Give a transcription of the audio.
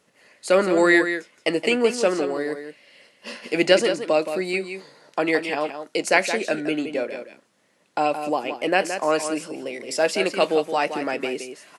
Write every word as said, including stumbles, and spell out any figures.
Summon, Summon Warrior, Warrior, and the thing and the with Summon, Summon Warrior, Warrior, if it doesn't, if it doesn't bug, bug for you, you on your on account, account, it's actually, actually a mini dodo. Uh, flying, and that's, and that's honestly, honestly hilarious. hilarious. I've seen I've a couple fly through my base. base.